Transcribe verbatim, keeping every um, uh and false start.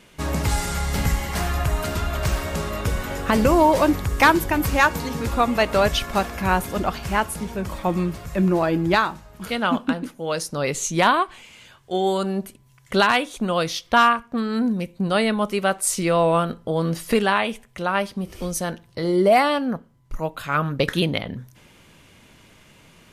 Hallo und ganz, ganz herzlich willkommen bei Deutsch Podcast und auch herzlich willkommen im neuen Jahr. Genau, ein frohes neues Jahr und gleich neu starten mit neuer Motivation und vielleicht gleich mit unserem Lernprogramm beginnen.